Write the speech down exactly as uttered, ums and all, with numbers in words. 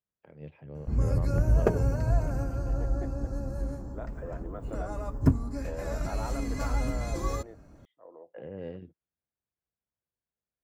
يعني إيه الحيوان الحيوان عندكم لأ، يعني مثلًا آآ على العلم بتاعنا الأونية أو العقاب. آآ